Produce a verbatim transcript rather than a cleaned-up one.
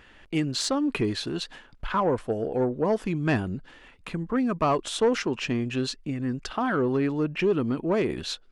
In some cases, powerful or wealthy men can bring about social changes in entirely legitimate ways.